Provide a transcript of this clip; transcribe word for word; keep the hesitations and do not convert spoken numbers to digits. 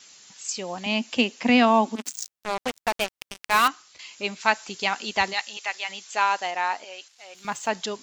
che creò questo, questa tecnica, e infatti chiam- italia- italianizzata era eh, eh, il massaggio